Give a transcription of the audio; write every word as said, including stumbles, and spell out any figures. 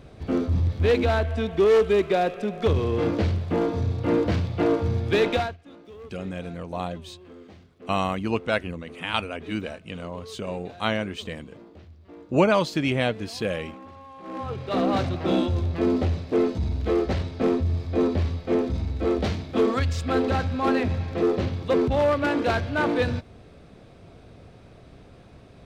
They got to go, they got to go. They got to go. Done that in their lives. Uh, you look back and you're like, how did I do that? You know, so I understand it. What else did he have to say? The rich man got money, the poor man got nothing.